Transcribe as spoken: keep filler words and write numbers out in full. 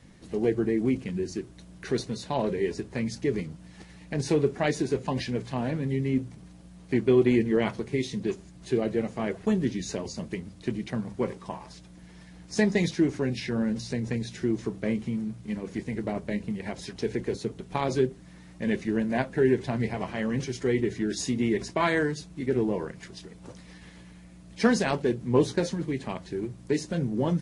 the Labor Day weekend? Is it Christmas holiday? Is it Thanksgiving? And so the price is a function of time, and you need the ability in your application to, to identify when did you sell something to determine what it cost. Same thing's true for insurance, same thing's true for banking. You know, if you think about banking, you have certificates of deposit, and if you're in that period of time, you have a higher interest rate. If your C D expires, you get a lower interest rate. It turns out that most customers we talk to, they spend one